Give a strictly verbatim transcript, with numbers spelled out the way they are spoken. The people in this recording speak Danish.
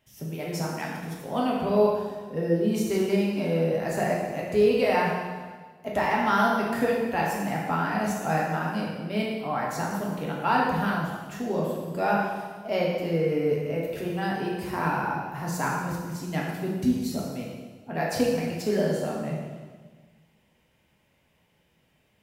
som vi alle sammen nærmest skriver under på, øh, ligestilling, øh, altså at, at det ikke er, at der er meget med køn, der sådan er biased, og at mange mænd og at samfundet generelt har en struktur, som gør, at, øh, at kvinder ikke har, har samme, hvad skal man sige, nærmest værdi som mænd. Og der er ting, man kan tillade sig med